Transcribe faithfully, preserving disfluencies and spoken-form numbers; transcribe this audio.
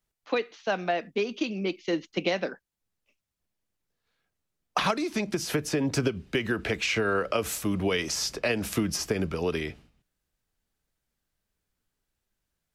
put some uh, baking mixes together. How do you think this fits into the bigger picture of food waste and food sustainability?